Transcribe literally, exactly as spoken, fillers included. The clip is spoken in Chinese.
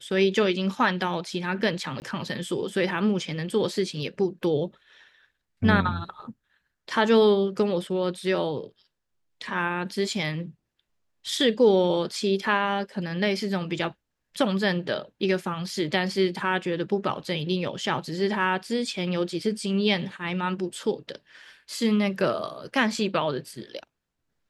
所以就已经换到其他更强的抗生素，所以他目前能做的事情也不多。嗯、那他就跟我说，只有他之前试过其他可能类似这种比较重症的一个方式，但是他觉得不保证一定有效，只是他之前有几次经验还蛮不错的，是那个干细胞的治疗。